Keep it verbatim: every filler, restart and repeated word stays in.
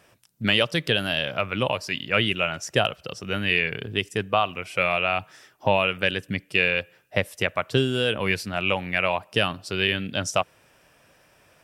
Men jag tycker den är överlag, så jag gillar den skarpt. Alltså, den är ju riktigt ball att köra. Har väldigt mycket häftiga partier och just den här långa rakan. Så det är ju en, en stapp